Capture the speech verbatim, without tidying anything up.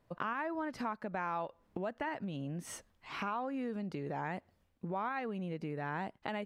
I want to talk about what that means, how you even do that, why we need to do that. And I